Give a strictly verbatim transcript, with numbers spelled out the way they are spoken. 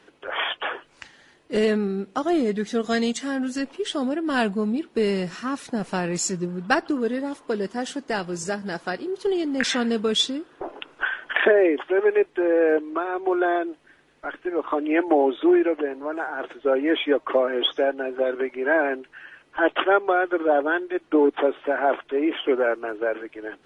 داشت. آقای دکتر قانی، چند روز پیش آمار مرگ و میر به هفت نفر رسیده بود، بعد دوباره رفت بالاتر شد دوازده نفر. این میتونه یه نشانه باشه؟ خیر، ببینید معمولاً وقتی بخوان یه موضوعی رو به عنوان افزایش یا کاهش در نظر بگیرن، حتما باید روند دو تا سه هفته‌ایش رو در نظر بگیرن.